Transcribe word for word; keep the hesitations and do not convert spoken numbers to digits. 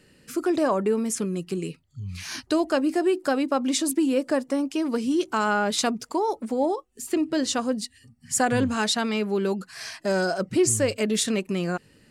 Difficult है audio में सुनने के लिए। तो कभी कभी कभी पब्लिशर्स भी ये करते हैं कि वही आ, शब्द को वो सिंपल सहज सरल भाषा में वो लोग आ, फिर से एडिशन एक नया